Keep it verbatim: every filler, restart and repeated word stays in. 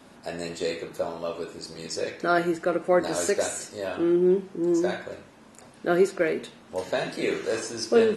and then Jacob fell in love with his music. Now he's got a quartet six. Got, yeah, mm-hmm, mm-hmm. exactly. No, he's great. Well, thank you. This has well, been